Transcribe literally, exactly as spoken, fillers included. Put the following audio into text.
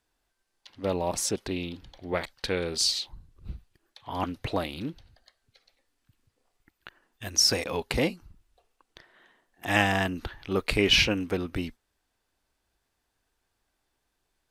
velocity vectors on plane and say OK. And location will be